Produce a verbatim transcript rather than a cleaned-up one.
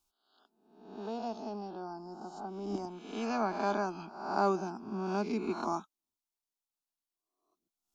Bere generoan eta familian kide bakarra da, hau da, monotipikoa.